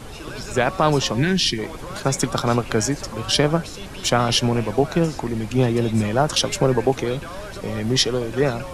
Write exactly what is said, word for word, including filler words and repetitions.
זה היה פעם ראשונה שנכנסתי לתחנה מרכזית באר שבע, בשעה שמונה בבוקר, כולי מגיע ילד מאילת, עכשיו שמונה בבוקר, מי שלא יודע,